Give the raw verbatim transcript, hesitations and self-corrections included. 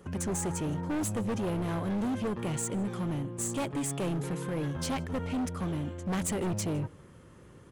Capital City. Pause the video now and leave your guess in the comments. Get this game for free. Check the pinned comment. Mata Utu.